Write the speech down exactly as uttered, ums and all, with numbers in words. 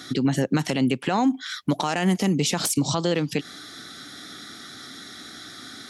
مثلا دبلوم مقارنة بشخص مخضرم في